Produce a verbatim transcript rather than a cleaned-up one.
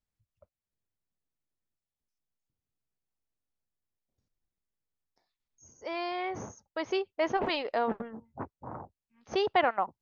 Es, pues sí, eso fue, um, sí, pero no.